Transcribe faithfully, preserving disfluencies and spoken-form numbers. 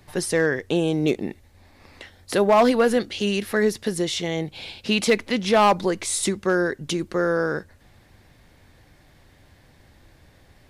officer in Newton. So while he wasn't paid for his position, he took the job like super duper